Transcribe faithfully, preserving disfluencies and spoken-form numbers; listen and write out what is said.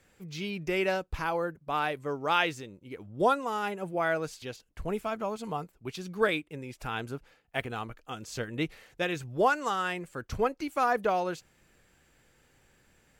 five G data powered by Verizon. You get one line of wireless, just twenty-five dollars a month, which is great in these times of economic uncertainty. That is one line for twenty-five dollars.